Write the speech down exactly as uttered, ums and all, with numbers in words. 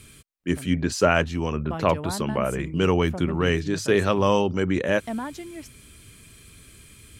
If you decide you wanted to talk to somebody middle way through the race, just say hello, maybe ask. Imagine you're